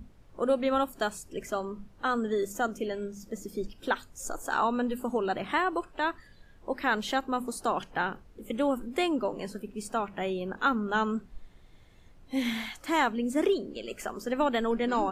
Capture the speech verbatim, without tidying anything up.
Och då blir man oftast liksom anvisad till en specifik plats. Att säga, ja men du får hålla dig här borta. Och kanske att man får starta, för då, den gången så fick vi starta i en annan tävlingsring liksom. Så det var den ordinarie